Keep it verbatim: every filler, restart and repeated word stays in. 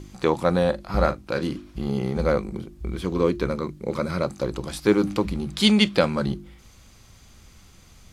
ってお金払ったり、なんか食堂行ってなんかお金払ったりとかしてる時に金利ってあんまり